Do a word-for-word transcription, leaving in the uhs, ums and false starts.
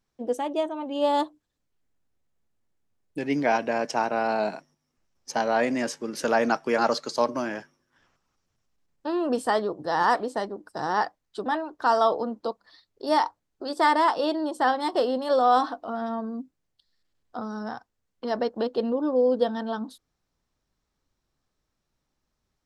Tegas aja sama dia. Jadi nggak ada cara cara lain ya selain aku yang harus ke sono ya? Hmm, bisa juga, bisa juga. Cuman kalau untuk ya bicarain misalnya kayak gini loh, um, uh, ya baik-baikin dulu, jangan langsung